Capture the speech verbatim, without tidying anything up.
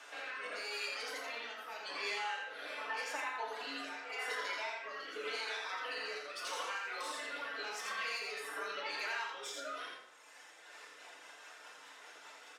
eh, ese clima familiar, esa acogida que se le da cuando tú llegas aquí a nuestro barrio, las mujeres cuando migramos.